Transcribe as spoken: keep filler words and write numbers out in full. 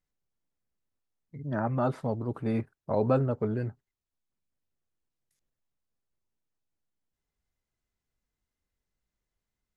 يا عم ألف مبروك، ليه عقبالنا كلنا.